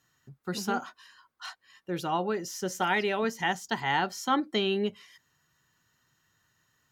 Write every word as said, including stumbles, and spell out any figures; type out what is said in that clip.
For mm-hmm. some, there's always, society always has to have something